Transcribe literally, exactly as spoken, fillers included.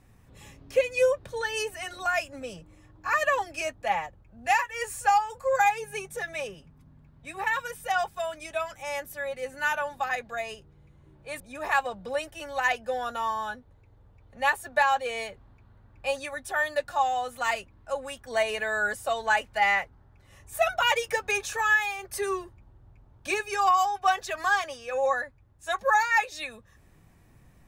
Can you please enlighten me? I don't get that. That is so crazy to me. You have a cell phone, you don't answer it, it's not on vibrate. It's, you have a blinking light going on, and that's about it. And you return the calls like a week later or so like that. Somebody could be trying to give you a whole bunch of money or surprise you.